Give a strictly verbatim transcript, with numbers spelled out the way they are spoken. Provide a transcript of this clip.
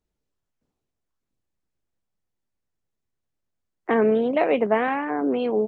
A mí la verdad me